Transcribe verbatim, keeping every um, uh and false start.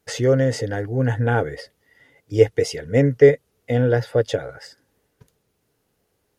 En algunas naves, y especialmente en las fachadas.